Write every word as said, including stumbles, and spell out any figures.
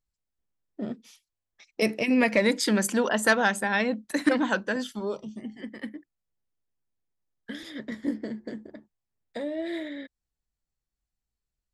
إمم. إن إن ما كانتش مسلوقة سبع ساعات ما احطهاش في بُقّي.